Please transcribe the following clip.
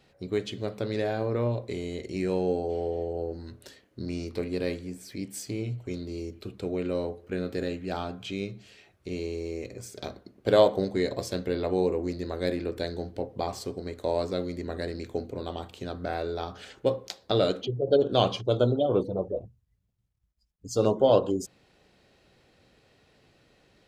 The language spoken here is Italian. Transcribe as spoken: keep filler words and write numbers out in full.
In quei cinquantamila euro e io mm, mi toglierei gli sfizi, quindi tutto quello, prenoterei i viaggi, e, s- ah, però comunque ho sempre il lavoro, quindi magari lo tengo un po' basso come cosa, quindi magari mi compro una macchina bella. Boh, allora, cinquanta, no, cinquantamila euro sono, po- sono pochi.